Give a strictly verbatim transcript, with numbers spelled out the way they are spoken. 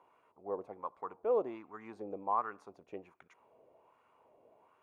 where we're talking about portability, we're using the modern sense of change of control.